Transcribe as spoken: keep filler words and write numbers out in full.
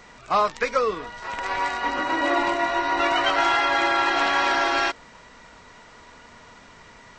of Biggles.